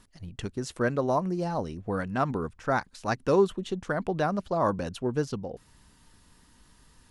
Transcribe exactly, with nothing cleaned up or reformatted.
and he took his friend along the alley where a number of tracks like those which had trampled down the flower beds were visible.